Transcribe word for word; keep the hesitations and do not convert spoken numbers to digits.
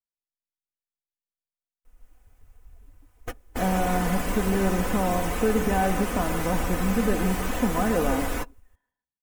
Ee, hatırlıyorum, tamam. Böyle geldi sen bahsedince de unutmuşum var ya ben.